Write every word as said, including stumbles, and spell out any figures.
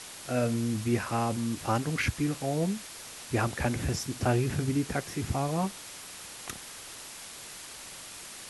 Ähm, wir haben Verhandlungsspielraum. Wir haben keine festen Tarife wie die Taxifahrer.